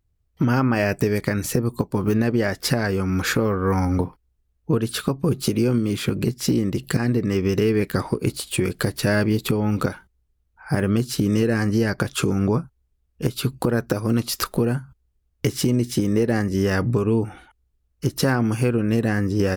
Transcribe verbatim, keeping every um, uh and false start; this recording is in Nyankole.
Maama yatebekanisa ebikopo bina bya chai omu mushororongo. Buri kikopo kiri omu maisho g'ekindi kandi nibirebekaho ekicweka kyabyo kyonka. Harimu ekiine erangi ya kacungwa, ekikukurataho nikitukura, ekindi kiine erangi ya bururu, ekyaha muheru n'erangi ya